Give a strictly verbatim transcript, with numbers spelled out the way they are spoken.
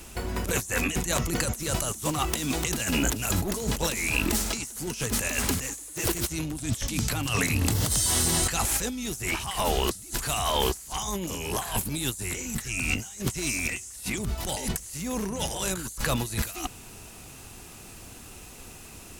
Превземете апликацијата Зона М еден на Google Play и слушајте десетици музички канали. Cafe Music, House, Deep House, Fun, Love Music, eighties, nineties, X U Pop, X U Rock, boemska muzika.